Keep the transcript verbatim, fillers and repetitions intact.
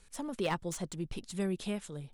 Some of the apples had to be picked very carefully.